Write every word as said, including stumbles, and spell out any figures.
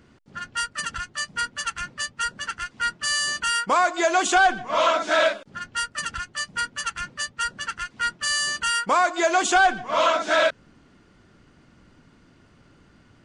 Magyelotion! Market! Magyelotion! Market!